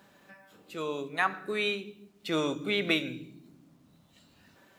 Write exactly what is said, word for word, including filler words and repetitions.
trừ nham quy trừ quy bình